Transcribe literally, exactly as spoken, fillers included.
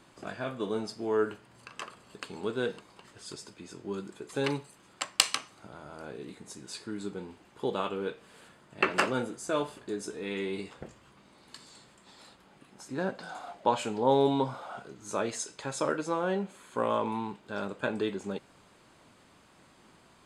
I have the lens board that came with it. It's just a piece of wood that fits in. Uh, you can see the screws have been pulled out of it, and the lens itself is a, you can see that, Bausch and Lomb Zeiss Tessar design from, uh, the patent date is nineteen